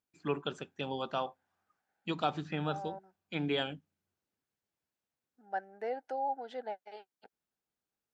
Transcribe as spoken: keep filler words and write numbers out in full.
Explore कर सकते हैं वो बताओ, जो काफ़ी फ़ेमस हो अ, इंडिया में? मंदिर तो मुझे नहीं